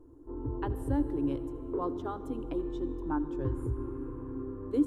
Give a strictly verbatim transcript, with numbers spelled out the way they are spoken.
and circling it while chanting ancient mantras. This